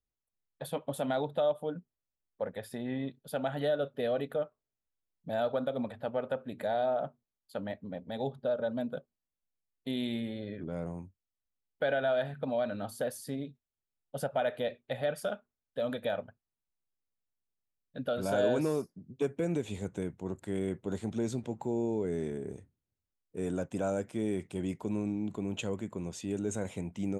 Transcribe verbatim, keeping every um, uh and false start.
Eso, o sea, me ha gustado full, porque sí, o sea, más allá de lo teórico, me he dado cuenta como que esta parte aplicada, o sea, me, me, me gusta realmente. Y, Claro. pero a la vez es como, bueno, no sé si, o sea, para que ejerza, tengo que quedarme. Claro, bueno, Entonces, depende, fíjate, porque, por ejemplo, es un poco eh, eh, la tirada que, que vi con un, con un chavo que conocí, él es argentino.